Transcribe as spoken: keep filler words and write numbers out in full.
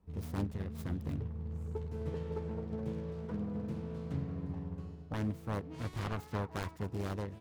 the center of something. One foot, a paddle stroke after the other,